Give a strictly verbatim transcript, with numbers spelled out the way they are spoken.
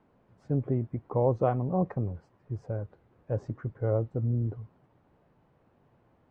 "Simply because I'm an alchemist," he said, as he prepared the meal.